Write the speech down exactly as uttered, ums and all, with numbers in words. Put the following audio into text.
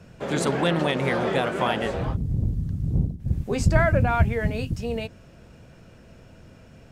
There's a win-win here. We've got to find it. We started out here in eighteen eighty.